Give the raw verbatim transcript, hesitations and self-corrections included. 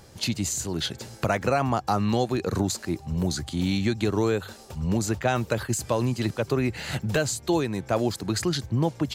Учитесь слышать. Программа о новой русской музыке и ее героях, музыкантах, исполнителях, которые достойны того, чтобы их слышать, но почему